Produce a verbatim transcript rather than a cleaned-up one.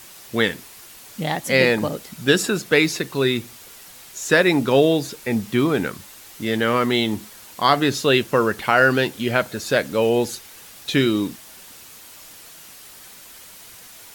win. Yeah, it's a and good quote. This is basically setting goals and doing them. You know, I mean, obviously for retirement, you have to set goals to